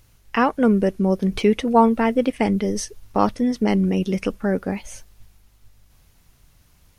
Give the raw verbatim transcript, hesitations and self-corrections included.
Outnumbered more than two to one by the defenders, Barton's men made little progress.